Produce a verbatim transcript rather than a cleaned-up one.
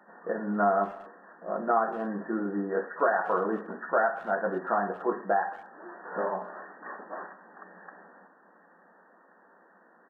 and uh, uh, not into the uh, scrap, or at least the scrap's not going to be trying to push back. So.